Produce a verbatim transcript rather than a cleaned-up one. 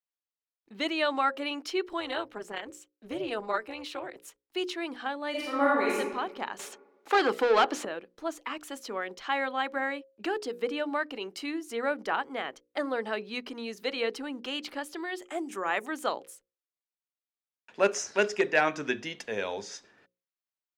Video Marketing two point oh presents Video Marketing Shorts, featuring highlights from our recent podcasts. For the full episode, plus access to our entire library, go to video marketing two point oh dot net and learn how you can use video to engage customers and drive results. Let's let's get down to the details.